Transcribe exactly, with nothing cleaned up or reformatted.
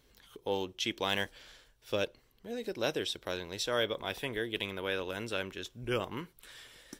old cheap liner, but really good leather, surprisingly. Sorry about my finger getting in the way of the lens, I'm just dumb.